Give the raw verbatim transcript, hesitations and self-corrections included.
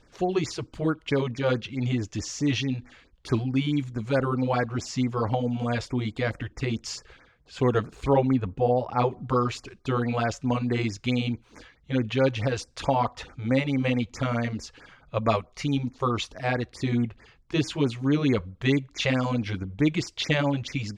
fully support Joe Judge in his decision to leave the veteran wide receiver home last week after Tate's sort of throw me the ball outburst during last Monday's game. You know, Judge has talked many, many times about team first attitude. This was really a big challenge, or the biggest challenge he's